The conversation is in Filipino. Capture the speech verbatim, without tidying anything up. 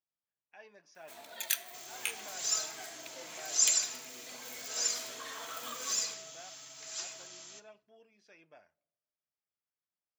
ay nagsabi, ang imagan, imagan, iba at naninirang puri sa iba.